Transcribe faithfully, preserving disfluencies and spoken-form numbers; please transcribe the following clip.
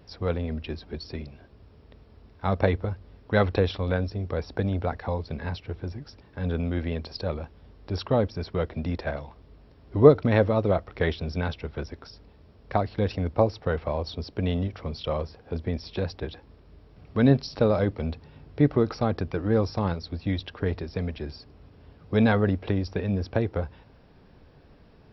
swirling images we'd seen. Our paper, Gravitational Lensing by Spinning Black Holes in Astrophysics and in the movie Interstellar, describes this work in detail. The work may have other applications in astrophysics. Calculating the pulse profiles from spinning neutron stars has been suggested. When Interstellar opened, people were excited that real science was used to create its images. We're now really pleased that in this paper,